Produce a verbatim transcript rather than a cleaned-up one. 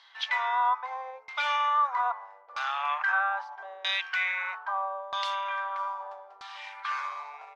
Charming flower, thou hast made me whole.